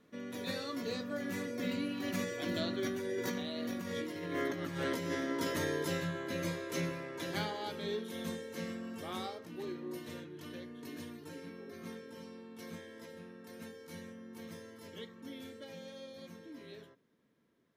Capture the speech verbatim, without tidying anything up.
There'll never be another magical day. How I miss Bob Wills and his Texas Playboy. Take me back to yesterday.